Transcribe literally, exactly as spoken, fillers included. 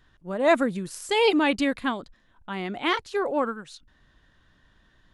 Whatever you say, my dear Count, I am at your orders.